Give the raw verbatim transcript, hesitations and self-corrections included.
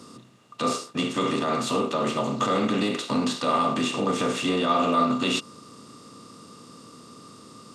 Das liegt wirklich lange zurück, da habe ich noch in Köln gelebt und da habe ich ungefähr vier Jahre lang richtig